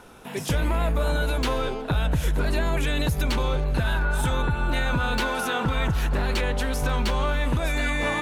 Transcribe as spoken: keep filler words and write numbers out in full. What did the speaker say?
Печаль моя полна тобой, а хотя уже не с тобой, да, суп, не могу забыть, так хочу с тобой быть.